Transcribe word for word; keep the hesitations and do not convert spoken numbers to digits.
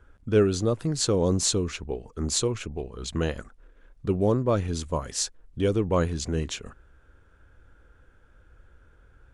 There is nothing so unsociable and sociable as man, the one by his vice, the other by his nature.